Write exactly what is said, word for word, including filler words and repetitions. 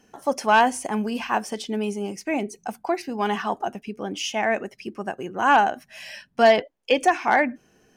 helpful to us and we have such an amazing experience, of course we want to help other people and share it with people that we love. But it's a hard